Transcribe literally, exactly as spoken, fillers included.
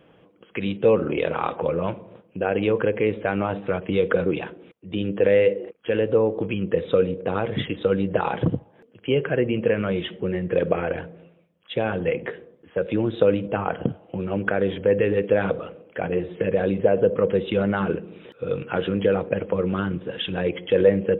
scriitorului era acolo, dar eu cred că este a noastră a fiecăruia. Dintre cele două cuvinte, solitar și solidar, fiecare dintre noi își pune întrebarea, ce aleg? Să fiu un solitar, un om care își vede de treabă, care se realizează profesional, ajunge la performanță și la excelență